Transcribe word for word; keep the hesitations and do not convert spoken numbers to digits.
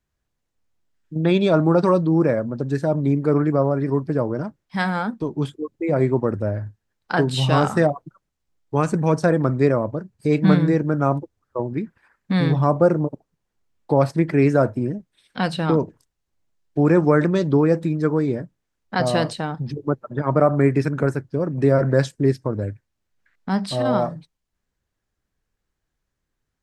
नहीं नहीं, अल्मोड़ा थोड़ा दूर है, मतलब जैसे आप नीम करोली बाबा वाली रोड पे जाओगे ना, हाँ हाँ। तो उस रोड पे ही आगे को पड़ता है। तो अच्छा। वहां से आप, वहां से बहुत सारे मंदिर है वहां पर। एक हम्म। मंदिर मैं नाम तो बताऊंगी, हम्म। वहां पर कॉस्मिक रेज आती है। अच्छा तो पूरे वर्ल्ड में दो या तीन जगह ही है, अच्छा। आ, अच्छा जो मतलब जहाँ पर आप मेडिटेशन कर सकते हो, और they are best place for that. अच्छा।